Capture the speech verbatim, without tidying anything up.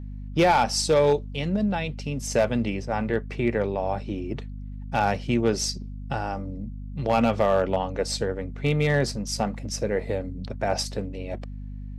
Yeah, so in the nineteen seventies, under Peter Lougheed, uh, he was um, one of our longest-serving premiers, and some consider him the best in the